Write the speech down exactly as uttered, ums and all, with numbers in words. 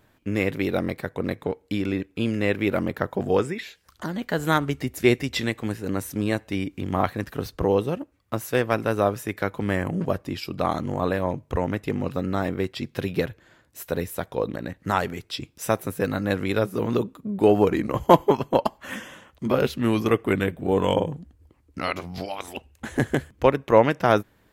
nervira me kako neko, ili im nervira me kako voziš. A nekad znam biti cvjetić i nekome se nasmijati i mahnet kroz prozor. A sve valjda zavisi kako me uvatiš u danu, ali evo, promet je možda najveći trigger stresa kod mene. Najveći. Sad sam se nanervirao samo dok govorim ovo. Baš mi uzrokuje neku ono nervozu. Pored prometa,